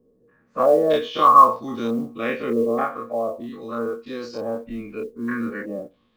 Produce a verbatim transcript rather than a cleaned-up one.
Syed Shahafudin later left the party, although it appears to have been disbanded again.